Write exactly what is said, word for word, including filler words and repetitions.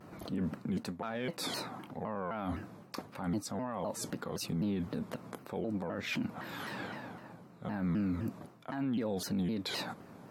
you need to buy it or uh, find it somewhere else because you need the full version. Um, and you also need